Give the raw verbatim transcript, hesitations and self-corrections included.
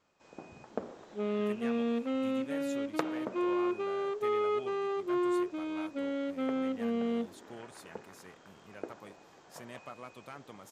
intendiamo di diverso rispetto al telelavoro di cui tanto si è parlato eh, negli anni scorsi, anche se in realtà poi se ne è parlato tanto, ma